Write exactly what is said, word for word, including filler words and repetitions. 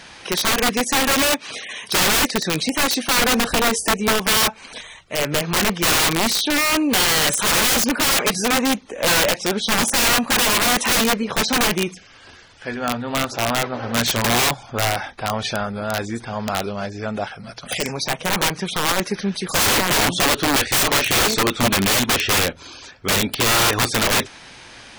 کشور رادیو تهرانه. جناب توتونچی تشریف آوردن داخل استودیو و مهمان گرامیشون سلام عرض میکنم. اجازه بدید ابتدا به شما سلام کنم. آقای طیبی خوش آمدید. خیلی ممنون. منم سلام عرض میکنم خدمت شما و تمام شنوندگان عزیز، تمام مردم عزیزان در خدمتتون. خیلی متشکرم. همینطور شما آقای توتونچی خوش آمدید. صبحتون بخیر باشه، صبحتون به میل باشه و اینکه حسین آقای